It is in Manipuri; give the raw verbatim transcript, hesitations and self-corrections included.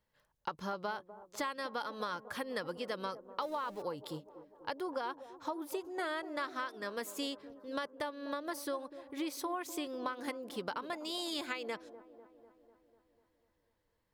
ꯑꯐꯕ ꯆꯥꯅꯕ ꯑꯃ ꯈꯟꯅꯕꯒꯤꯗꯃꯛ ꯑꯋꯥꯕ ꯑꯣꯏꯈꯤ, ꯑꯗꯨꯒ ꯍꯧꯖꯤꯛꯅ ꯅꯍꯥꯛꯅ ꯃꯁꯤ ꯃꯇꯝ ꯑꯃꯁꯨꯡ ꯔꯤꯁꯣꯔꯁꯁꯤꯡ ꯃꯥꯡꯍꯟꯈꯤꯕ ꯑꯃꯅꯤ ꯍꯥꯏꯅ